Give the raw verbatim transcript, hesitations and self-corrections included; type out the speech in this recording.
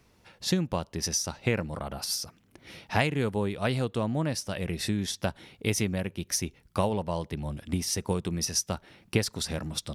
Sympaattisessa hermoradassa. Häiriö voi aiheutua monesta eri syystä, esimerkiksi kaulavaltimon dissekoitumisesta, keskushermoston